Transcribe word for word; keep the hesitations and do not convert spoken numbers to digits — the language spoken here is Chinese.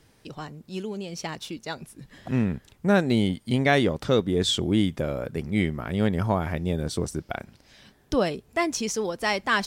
喜欢一路念下去这样子。嗯，那你应该有特别属意的领域嘛？因为你后来还念了硕士班。对，但其实我在大